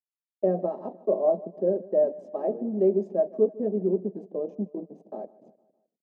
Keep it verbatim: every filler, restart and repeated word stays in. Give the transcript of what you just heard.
Er war Abgeordneter der zweiten Legislaturperiode des Deutschen Bundestages.